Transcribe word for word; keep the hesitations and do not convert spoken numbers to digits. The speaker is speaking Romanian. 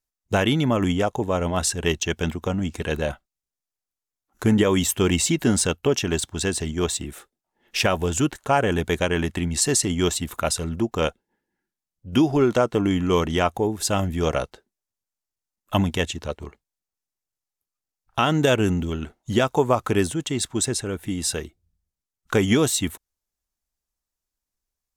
dar inima lui Iacov a rămas rece pentru că nu-i credea. Când i-au istorisit însă tot ce le spusese Iosif și a văzut carele pe care le trimisese Iosif ca să-l ducă, duhul tatălui lor, Iacov, s-a înviorat. Am încheiat citatul. An de-a rândul, Iacov a crezut ce-i spuseseră fiii săi, că Iosif